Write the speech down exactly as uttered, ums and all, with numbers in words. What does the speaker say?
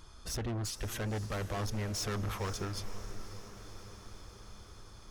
The city was defended by Bosnian Serb forces.